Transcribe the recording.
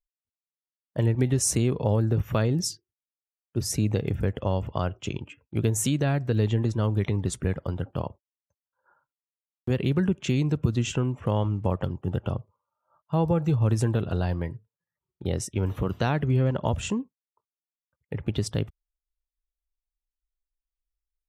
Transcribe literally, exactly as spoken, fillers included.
And let me just save all the files to see the effect of our change. You can see that the legend is now getting displayed on the top. We are able to change the position from bottom to the top. How about the horizontal alignment? Yes, even for that we have an option. Let me just type